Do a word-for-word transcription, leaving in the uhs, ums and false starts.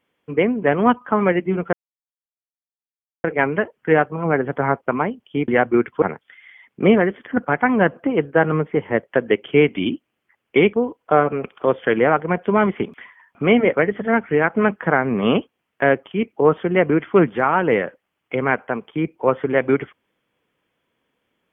දැන් දැනුවත්කම වැඩි දියුණු කරගන්න ක්‍රියාත්මක වැඩසටහනක් තමයි Keep Your Beautiful. මේ වැඩසටහන පටන් ගත්තේ එක්දාස් නවසිය හැත්තෑ දෙකේ දී ඒක ඕස්ට්‍රේලියාව අගමැතිතුමා විසින්. මේ වැඩසටහන ක්‍රියාත්මක කරන්නේ Keep Australia Beautiful ජාලය. එහෙම නැත්නම් Keep Australia Beautiful